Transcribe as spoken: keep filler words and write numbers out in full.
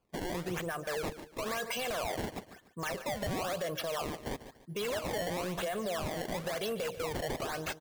and these numbers from our panel. Michael Bell of Intro, Be With Cinnamon, Jim Warren of Wedding Bakery Systems,